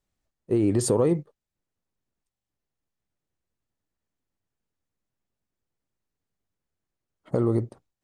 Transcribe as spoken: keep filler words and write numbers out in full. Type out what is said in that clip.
ايه لسه قريب؟ حلو جدا.